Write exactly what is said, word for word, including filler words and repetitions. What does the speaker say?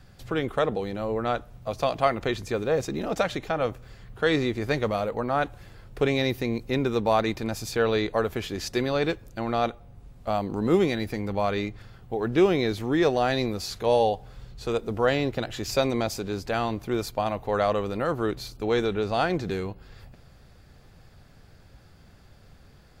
It's pretty incredible. You know, we're not, I was ta talking to patients the other day. I said, you know, it's actually kind of crazy if you think about it. We're not putting anything into the body to necessarily artificially stimulate it, and we're not um, removing anything in the body. What we're doing is realigning the skull so that the brain can actually send the messages down through the spinal cord out over the nerve roots the way they're designed to do.